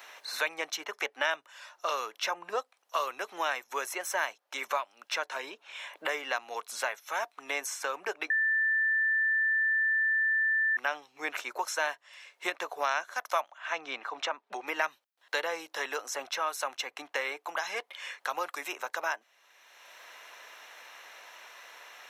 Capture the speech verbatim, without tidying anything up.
Doanh nhân trí thức Việt Nam ở trong nước, ở nước ngoài vừa diễn giải kỳ vọng cho thấy đây là một giải pháp nên sớm được định năng nguyên khí quốc gia, hiện thực hóa khát vọng hai không bốn lăm. Tới đây, thời lượng dành cho dòng chảy kinh tế cũng đã hết. Cảm ơn quý vị và các bạn.